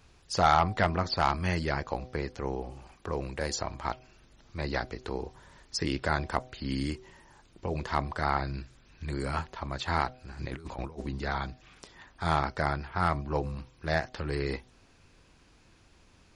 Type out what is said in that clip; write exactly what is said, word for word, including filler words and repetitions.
สามการรักษาแม่ยายของเปโตรพระองค์ได้สัมผัสแม่ยายเปโตรสี่การขับผีพระองค์ทำการเหนือธรรมชาติในเรื่องของโลกวิญญาณห้าการห้ามลมและทะเล